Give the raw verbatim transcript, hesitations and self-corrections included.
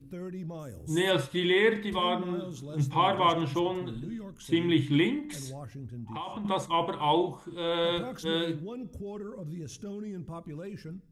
Nee, also die Lehrer, die waren, ein paar waren schon ziemlich links, haben das aber auch äh, äh,